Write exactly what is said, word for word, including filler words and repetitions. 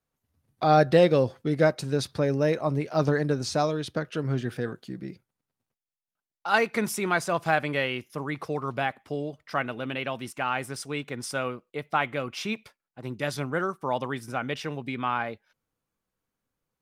Uh, Daigle, we got to this play late on the other end of the salary spectrum. Who's your favorite Q B? I can see myself having a three quarterback pool, trying to eliminate all these guys this week. And so if I go cheap, I think Desmond Ridder, for all the reasons I mentioned, will be my